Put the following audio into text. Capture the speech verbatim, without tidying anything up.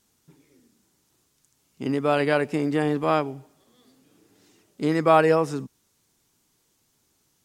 Anybody got a King James Bible? Anybody else's?